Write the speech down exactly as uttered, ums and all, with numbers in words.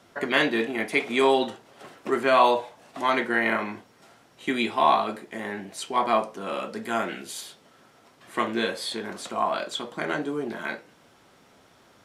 Recommended, you know, take the old Revell Monogram Huey Hog and swap out the, the guns from this and install it. So I plan on doing that.